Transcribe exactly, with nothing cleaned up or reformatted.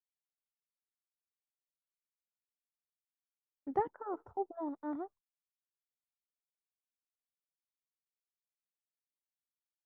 D'accord, trop bien. Uhum.